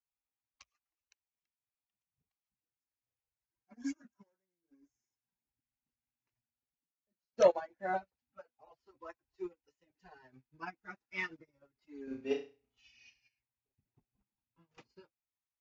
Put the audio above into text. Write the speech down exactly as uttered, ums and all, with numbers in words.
Still Minecraft, but also Black Ops two at the same time. Minecraft and B O two, bitch.